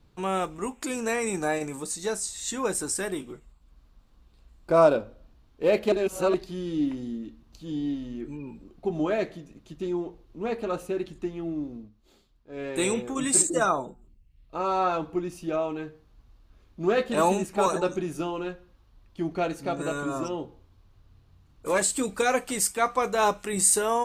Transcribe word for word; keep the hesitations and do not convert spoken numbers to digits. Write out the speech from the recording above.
Uma Brooklyn Nine-Nine. Você já assistiu essa série, Igor? Cara, é aquela série que. Que. Hum. Como é? Que, que tem um. Não é aquela série que tem um. Tem um É, um, pri- um- policial. ah, um policial, né? Não é É aquele que ele um. po- escapa da prisão, né? Que um cara escapa da Não. prisão. Eu acho que o cara que escapa da prisão